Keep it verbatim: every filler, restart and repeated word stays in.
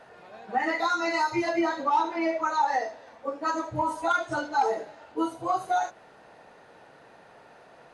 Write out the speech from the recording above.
मैंने कहा मैंने अभी अभी अखबार में ये पढ़ा है, उनका जो पोस्ट कार्ड चलता है उस पोस्ट कार्ड